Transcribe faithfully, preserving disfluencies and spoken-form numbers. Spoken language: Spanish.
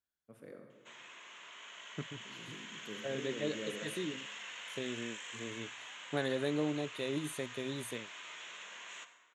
Está feo. Eso sí. Entonces Pero de que preferiría es que esa. sí. Sí, sí, sí, sí. Bueno, yo tengo una que dice que dice